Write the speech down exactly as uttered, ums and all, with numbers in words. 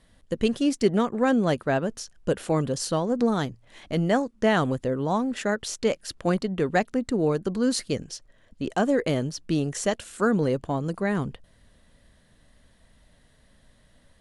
The Pinkies did not run like rabbits, but formed a solid line and knelt down with their long, sharp sticks pointed directly toward the Blueskins, the other ends being set firmly upon the ground.